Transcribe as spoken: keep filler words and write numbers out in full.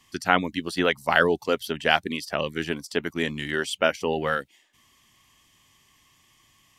the time when people see like viral clips of Japanese television, it's typically a New Year's special where